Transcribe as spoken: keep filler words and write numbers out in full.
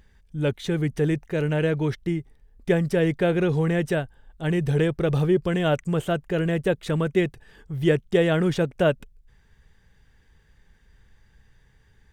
लक्ष विचलित करणाऱ्या गोष्टी त्यांच्या एकाग्र होण्याच्या आणि धडे प्रभावीपणे आत्मसात करण्याच्या क्षमतेत व्यत्यय आणू शकतात.